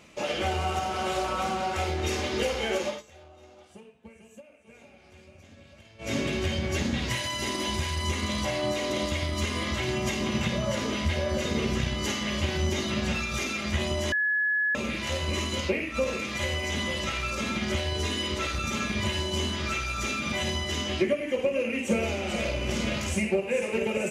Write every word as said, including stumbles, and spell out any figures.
Llegó mi compadre Richard, Simonero de Corazón.